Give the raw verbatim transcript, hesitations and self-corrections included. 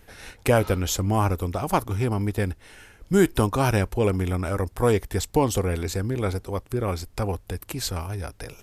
käytännössä mahdotonta. Avaatko hieman, miten Myytti on kahden ja puolen miljoonan euron projekti ja sponsoreillisia, millaiset ovat viralliset tavoitteet kisaa ajatellen?